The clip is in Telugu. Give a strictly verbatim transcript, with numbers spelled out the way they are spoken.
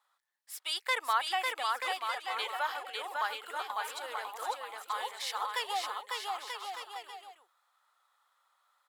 స్పీకర్ మాట్లాడే నిర్వాహకులు మైక్ను ఆఫ్ చేయడంతో ఆయన షాక్ అయ్యారు.